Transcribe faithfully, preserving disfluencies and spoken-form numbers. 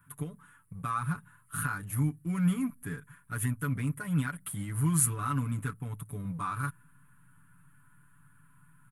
com barra Rádio Uninter. A gente também está em arquivos lá no uninter ponto com barra